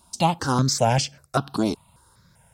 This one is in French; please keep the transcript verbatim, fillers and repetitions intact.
dot com slash upgrade.